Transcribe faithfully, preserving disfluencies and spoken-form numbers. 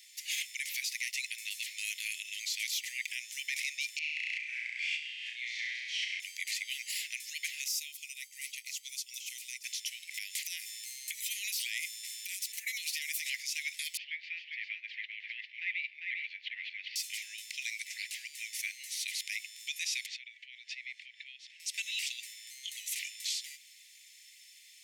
We're investigating another murder alongside Strike and Robin in the on B B C One, and Robin herself, Holiday Granger, is with us on the show later to talk about that. And quite honestly, that's pretty much the only thing I can say with absolute certainty about this rebound, guys. Maybe, maybe because it's Christmas and we're all pulling the cracker at both ends, so to speak. But this episode of the Pilot T V podcast has been a little on the flux.